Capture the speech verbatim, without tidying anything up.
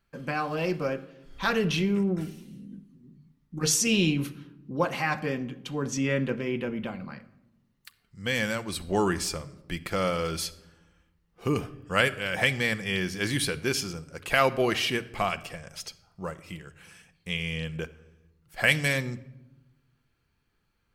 ballet, but how did you receive what happened towards the end of A E W Dynamite? Man, that was worrisome because, huh, right? Uh, Hangman is, as you said, this is a cowboy shit podcast right here. And Hangman